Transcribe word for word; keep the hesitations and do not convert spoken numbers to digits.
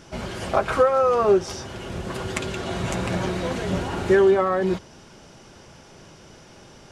A crows! Here we are in the